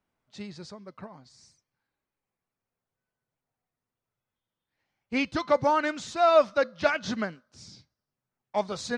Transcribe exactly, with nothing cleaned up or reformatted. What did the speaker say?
Jesus on the cross. He took upon himself the judgment of the sin